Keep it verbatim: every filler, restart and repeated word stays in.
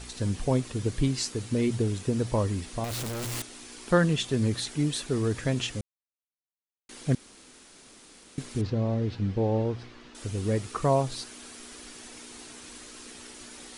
and point to the peace that made those dinner parties possible, furnished an excuse for retrenchment, and bazaars and balls for the Red Cross,